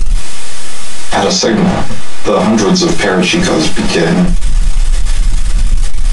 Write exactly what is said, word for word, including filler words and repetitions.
At a signal, the hundreds of Parachicos begin.